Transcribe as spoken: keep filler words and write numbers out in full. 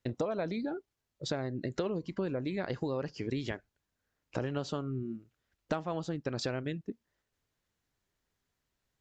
en toda la liga, o sea, en, en todos los equipos de la liga hay jugadores que brillan. Tal vez no son tan famosos internacionalmente,